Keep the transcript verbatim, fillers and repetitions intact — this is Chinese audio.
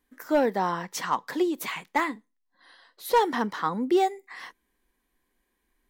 克的巧克力彩蛋，算盘旁边